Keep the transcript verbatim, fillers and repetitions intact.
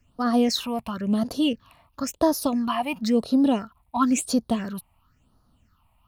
आय स्रोतहरूमाथि कस्ता सम्भावित जोखिम र अनिश्चितताहरू